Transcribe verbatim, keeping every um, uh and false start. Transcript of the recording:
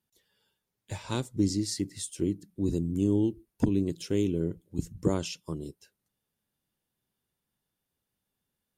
A half-busy city street with a mule pulling a trailer with brush on it.